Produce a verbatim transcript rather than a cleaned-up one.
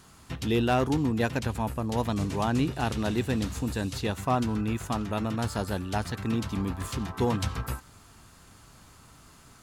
Lehilahy roa no niakatra fampanoavana androany ary nalefa eny amin'ny fonjan'ny Tsiafa noho ny fanolanana zaza latsaky ny dimy amby folo taona.